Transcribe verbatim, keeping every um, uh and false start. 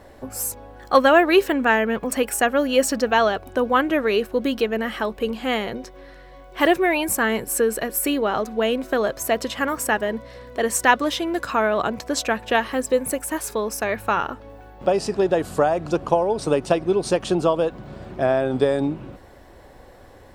Although a reef environment will take several years to develop, the Wonder Reef will be given a helping hand. Head of Marine Sciences at SeaWorld, Wayne Phillips, said to Channel seven that establishing the coral onto the structure has been successful so far. Basically, they frag the coral, so they take little sections of it and then